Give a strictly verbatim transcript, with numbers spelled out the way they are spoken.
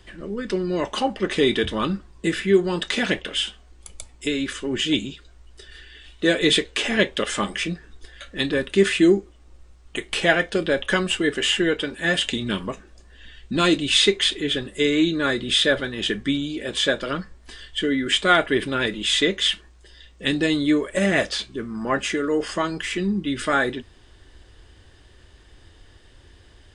A little more complicated one. If you want characters, A through Z, there is a character function, and that gives you the character that comes with a certain ASCII number. ninety-six is an A, ninety-seven is a B, et cetera. So you start with ninety-six, and then you add the modulo function divided